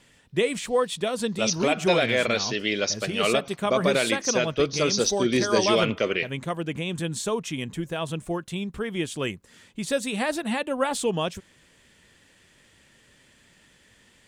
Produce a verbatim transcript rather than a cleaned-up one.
Dave Schwartz does indeed L'esclat de la Guerra Civil espanyola va paralitzar tots els estudis de Joan Cabré. Having covered the games in Sochi in two thousand fourteen previously. He says he hasn't had to wrestle much.